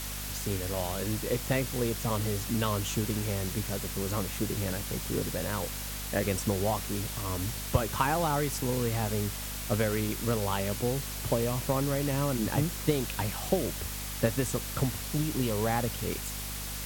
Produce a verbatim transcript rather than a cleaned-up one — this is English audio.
seen at all. And it, thankfully, it's on his non-shooting hand, because if it was on a shooting hand, I think he would have been out against Milwaukee. Um, but Kyle Lowry's slowly having a very reliable playoff run right now, and mm-hmm. I think, I hope that this completely eradicates